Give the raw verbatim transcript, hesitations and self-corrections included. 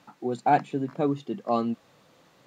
was actually posted on